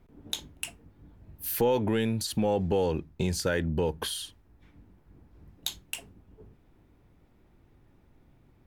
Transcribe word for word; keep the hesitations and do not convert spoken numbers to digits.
Four green small ball inside box.